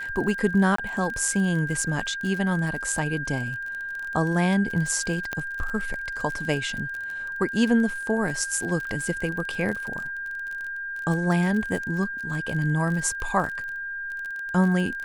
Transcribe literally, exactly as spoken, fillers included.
but we could not help seeing this much even on that excited day, a land in a state of perfect cultivation, where even the forests looked as if they were cared for. A land that looked like an enormous park, only